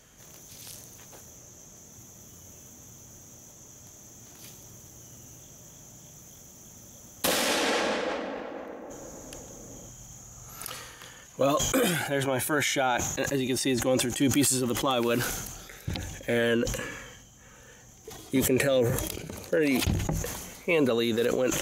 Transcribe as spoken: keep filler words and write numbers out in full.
Well, there's my first shot. As you can see, it's going through two pieces of the plywood. And you can tell pretty handily that it went